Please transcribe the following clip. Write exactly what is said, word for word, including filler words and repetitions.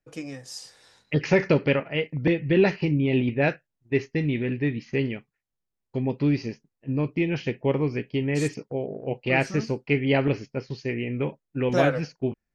quién es. Exacto, pero eh, ve, ve la genialidad de este nivel de diseño. Como tú dices, no tienes recuerdos de quién eres o, o qué haces Ujú. o qué diablos está sucediendo, lo vas Claro. descubriendo